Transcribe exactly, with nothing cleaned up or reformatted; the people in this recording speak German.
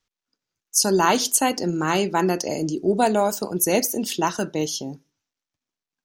Zur Laichzeit im Mai wandert er in die Oberläufe und selbst in flache Bäche.